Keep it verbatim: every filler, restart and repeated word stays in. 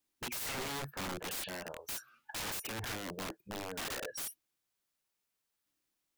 We see her from the shadows, asking her what year it is.